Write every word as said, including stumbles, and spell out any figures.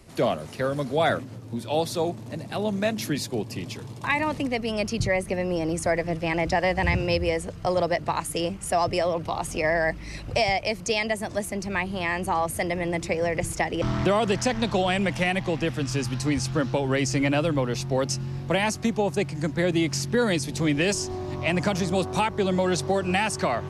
daughter, Kara McGuire, who's also an elementary school teacher. I don't think that being a teacher has given me any sort of advantage other than I'm maybe a little bit bossy, so I'll be a little bossier. If Dan doesn't listen to my hands, I'll send him in the trailer to study. There are the technical and mechanical differences between sprint boat racing and other motorsports, but I asked people if they can compare the experience between this and the country's most popular motorsport, NASCAR.